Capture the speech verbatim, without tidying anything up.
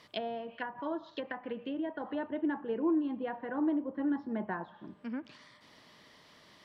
ε, καθώς και τα κριτήρια τα οποία πρέπει να πληρούν οι ενδιαφερόμενοι που θέλουν να συμμετάσχουν. Mm-hmm.